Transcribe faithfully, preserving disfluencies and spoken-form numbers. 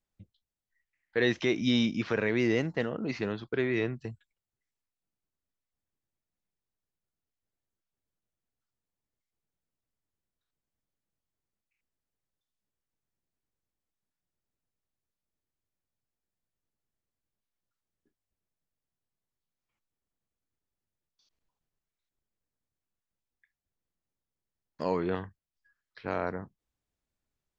Pero es que, y, y fue re evidente, ¿no? Lo hicieron súper evidente. Obvio, claro.